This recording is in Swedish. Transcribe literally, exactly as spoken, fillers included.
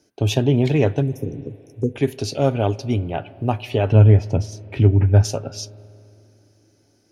De kände ingen vrede mot vinden. Dock lyftes överallt vingar, nackfjädrar restes, klor vässades.